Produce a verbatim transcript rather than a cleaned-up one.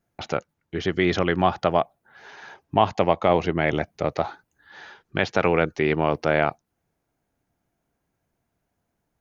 yhdeksänkymmentäviisi oli mahtava, mahtava kausi meille tuota, mestaruuden tiimoilta ja